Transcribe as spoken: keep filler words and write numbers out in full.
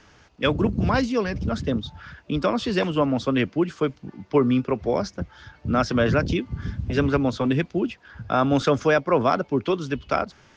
É o grupo mais violento que nós temos. Então, nós fizemos uma moção de repúdio, foi por mim proposta na Assembleia Legislativa, fizemos a moção de repúdio, a moção foi aprovada por todos os deputados,